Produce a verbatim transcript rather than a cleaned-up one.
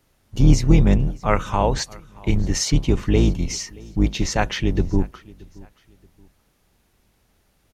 These women are housed in the City of Ladies, which is actually the book.